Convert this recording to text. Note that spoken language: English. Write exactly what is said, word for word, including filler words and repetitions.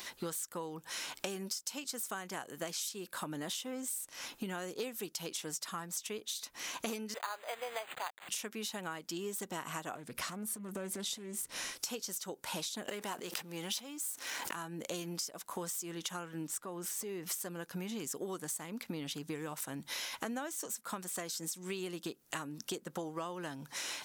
your school, and teachers find out that they share common issues. You know, every teacher is time stretched, and um, and then they start contributing ideas about how to overcome some of those issues. Teachers talk passionately about their communities, um, and of course, early childhood schools serve similar communities or the same community very often, and those sorts of conversations really get um, get the ball rolling.